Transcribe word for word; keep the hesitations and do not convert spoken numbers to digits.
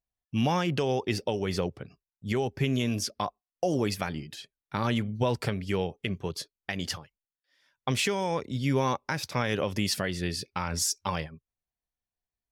My door is always open. Your opinions are always valued. I welcome your input anytime. I'm sure you are as tired of these phrases as I am.